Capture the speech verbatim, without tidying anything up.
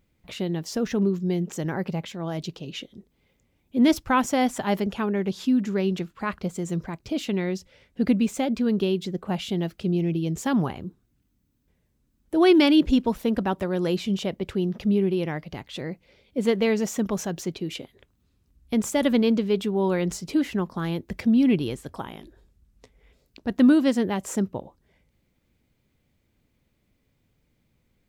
of social movements and architectural education. In this process, I've encountered a huge range of practices and practitioners who could be said to engage the question of community in some way. The way many people think about the relationship between community and architecture is that there's a simple substitution. Instead of an individual or institutional client, the community is the client. But the move isn't that simple.